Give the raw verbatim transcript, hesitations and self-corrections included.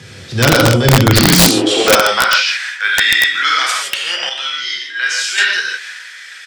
Finale, avant même de jouer son, son dernier match, les Bleus affronteront en demi la Suède.